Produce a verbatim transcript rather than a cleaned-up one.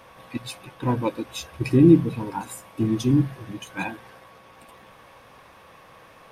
гэж дотроо бодож төлөөний булангаас дэнжин өргөж байв.